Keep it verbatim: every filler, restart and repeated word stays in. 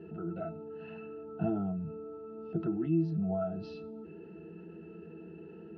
ever done. Um, but the reason was